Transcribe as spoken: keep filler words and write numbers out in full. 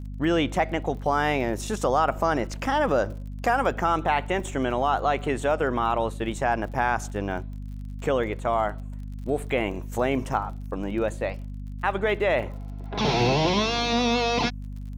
really technical playing, and it's just a lot of fun. It's kind of a kind of a compact instrument, a lot like his other models that he's had in the past in a killer guitar. Wolfgang Flametop from the U S A. Have a great day.